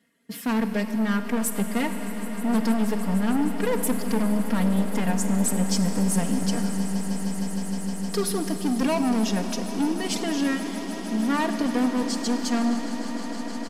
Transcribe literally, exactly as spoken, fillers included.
farbek na plastykę, no to nie wykonam pracy, którą Pani teraz nam zleci na tych zajęciach. To są takie drobne rzeczy i myślę, że warto dawać dzieciom